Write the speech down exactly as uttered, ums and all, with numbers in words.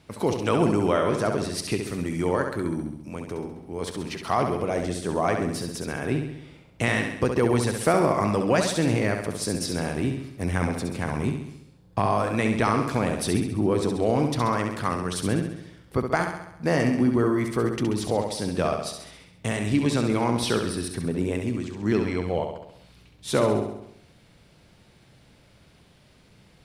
Of course, no one knew where I was. I was this kid from New York who went to law school in Chicago, but I just arrived in Cincinnati. And but there was a fella on the western half of Cincinnati in Hamilton County uh, named Don Clancy, who was a longtime congressman. But back then, we were referred to as hawks and doves. And he was on the Armed Services Committee, and he was really a hawk. So